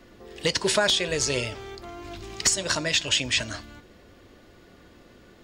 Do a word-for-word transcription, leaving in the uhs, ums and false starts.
לתקופה של איזה עשרים וחמש שלושים שנה.